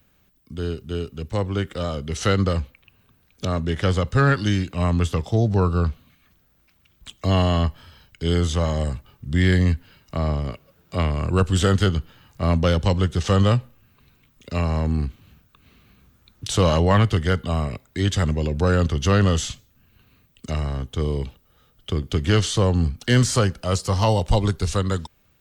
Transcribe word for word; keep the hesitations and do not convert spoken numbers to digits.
the the, the public uh, defender uh, because apparently uh, Mister Kohlberger uh, is uh, being uh, uh, represented uh, by a public defender. Um, so I wanted to get uh, H. Hannibal O'Brien to join us uh, to to to give some insight as to how a public defender